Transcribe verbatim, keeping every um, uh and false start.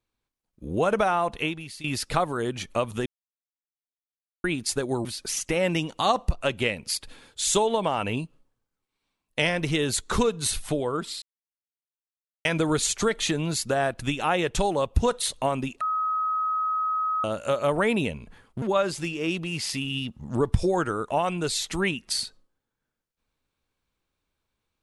What about A B C's coverage of the streets that were standing up against Soleimani and his Quds force and the restrictions that the Ayatollah puts on the uh, Iranian? Was the A B C reporter on the streets